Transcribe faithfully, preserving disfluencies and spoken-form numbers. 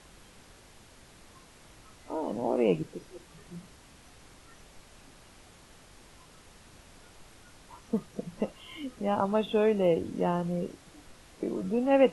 Aynen oraya gittik. Ya ama şöyle yani dün evet